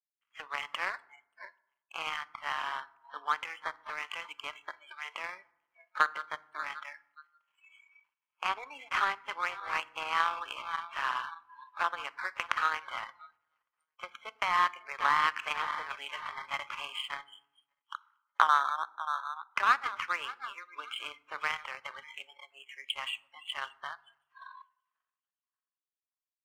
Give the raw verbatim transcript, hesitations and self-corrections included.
surrender and uh, the wonders of surrender, the gifts of surrender, purpose of surrender. And in these times that we're in right now, it's uh, probably a perfect time to just sit back and relax. Anne's going to lead us in a meditation. Uh, uh, Dharma three, which is surrender, that was given to me through Jeshua and Joseph.